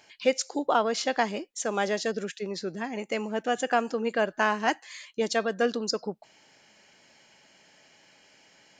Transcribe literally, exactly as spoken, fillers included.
हेच खूप आवश्यक आहे समाजाच्या दृष्टीने सुद्धा आणि ते महत्वाचं काम तुम्ही करता आहात याच्याबद्दल तुमचं खूप